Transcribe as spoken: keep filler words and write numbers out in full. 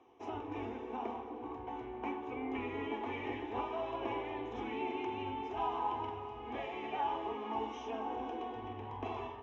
Dreams are made of emotion.